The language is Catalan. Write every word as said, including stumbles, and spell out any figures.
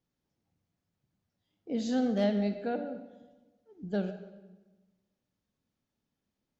És endèmica d'Argentina.